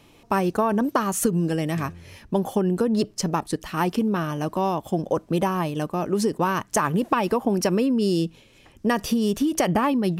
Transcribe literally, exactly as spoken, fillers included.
ไปก็น้ำตาซึมกันเลยนะคะบางคนก็หยิบฉบับสุดท้ายขึ้นมาแล้วก็คงอดไม่ได้แล้วก็รู้สึกว่าจากนี้ไปก็คงจะไม่มีนาทีที่จะได้มา